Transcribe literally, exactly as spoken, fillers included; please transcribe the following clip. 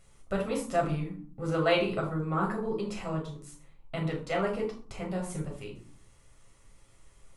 But Miss W was a lady of remarkable intelligence and of delicate, tender sympathy.